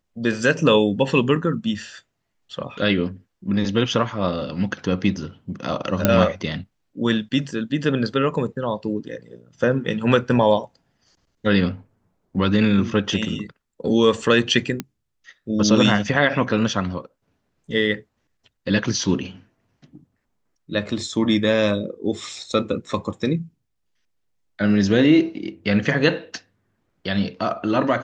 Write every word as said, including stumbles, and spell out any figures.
بالذات لو بافلو برجر بيف. صح. ايوه، بالنسبه لي بصراحه ممكن تبقى بيتزا رقم آه واحد يعني. والبيتزا البيتزا بالنسبه لي رقم اتنين على طول، يعني فاهم، يعني هما الاتنين مع بعض. ايوه، وبعدين الفرايد تشيكن يعني بقى. وفرايد تشيكن. بس و اقول لك حاجة، في حاجه احنا ما اتكلمناش عنها بقى. ايه؟ الاكل السوري. الاكل السوري ده، اوف، صدق فكرتني. انا بالنسبه لي يعني في حاجات، يعني آه، الاربع